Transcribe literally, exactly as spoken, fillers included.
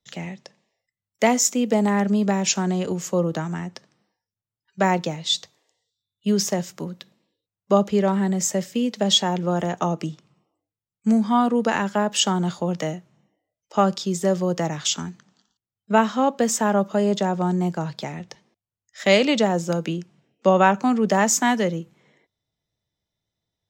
کرد. دستی به نرمی بر شانه او فرود آمد. برگشت. یوسف بود. با پیراهن سفید و شلوار آبی. موها رو به عقب شانه خورده. پاکیزه و درخشان. وهاب به سراپای جوان نگاه کرد. خیلی جذابی. باور کن رو دست نداری.